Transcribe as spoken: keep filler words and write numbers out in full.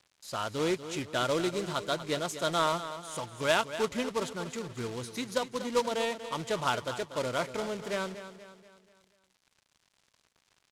सादो एक चिटारो लेगीत हातांत घेनासतना सगळ्या कठीण प्रस्नांच्यो वेवस्थीत जापो दिलो मरे आमच्या भारताच्या परराष्ट्र मंत्र्यान.